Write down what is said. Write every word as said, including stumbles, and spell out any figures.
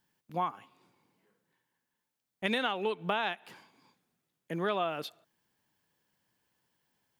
Why? And then I look back and realize